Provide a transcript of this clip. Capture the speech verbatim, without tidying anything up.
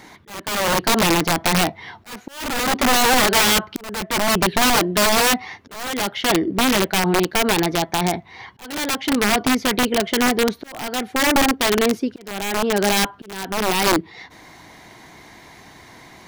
लड़का या लड़का माना जाता है। और फोर मंथ में अगर आपकी अगर टर्मी दिखने लग गई है तो वह लक्षण भी लड़का होने का माना जाता है। अगला लक्षण बहुत ही सटीक लक्षण है दोस्तों, अगर फोर मंथ प्रेगनेंसी के दौरान ही अगर आपकी नाभि लाइन